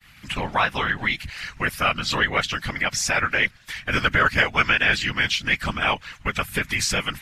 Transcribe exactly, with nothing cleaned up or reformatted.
to a rivalry week with uh, Missouri Western coming up Saturday. And then the Bearcat women, as you mentioned, they come out with a fifty-seven